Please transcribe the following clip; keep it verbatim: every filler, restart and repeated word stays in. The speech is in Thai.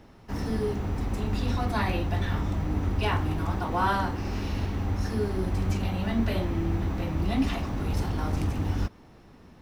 คือจริงๆพี่เข้าใจปัญหาของทุกอย่างเลยเนาะแต่ว่าคือจริงๆอันนี้มันเป็นมันเป็นเงื่อนไขของบริษัทเราจริงๆนะคะ